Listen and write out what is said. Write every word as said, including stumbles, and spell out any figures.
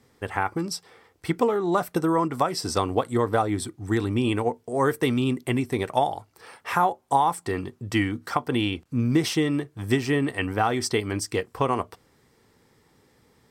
it happens, people are left to their own devices on what your values really mean, or, or if they mean anything at all. How often do company mission, vision, and value statements get put on a